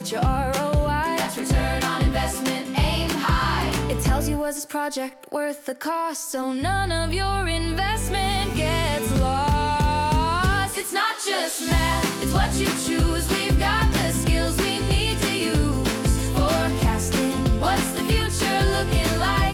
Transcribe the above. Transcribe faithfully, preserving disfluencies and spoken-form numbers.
your R O I. That's return on investment, aim high. It tells you, was this project worth the cost? So none of your investment gets lost. It's not just math, it's what you choose. We've got the skills we need to use. Forecasting, what's the future looking like?